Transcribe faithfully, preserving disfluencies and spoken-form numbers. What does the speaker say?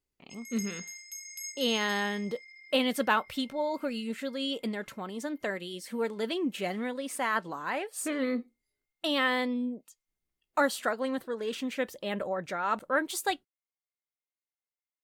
Mm-hmm. And and it's about people who are usually in their twenties and thirties who are living generally sad lives mm-hmm. and are struggling with relationships and or jobs, or just like